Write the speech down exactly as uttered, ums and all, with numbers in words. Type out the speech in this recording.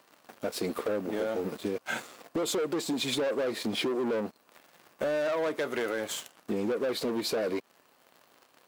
That's incredible yeah. performance, yeah. What sort of distance is you like racing, short or long? Uh, I like every race. Yeah, you got racing every Saturday?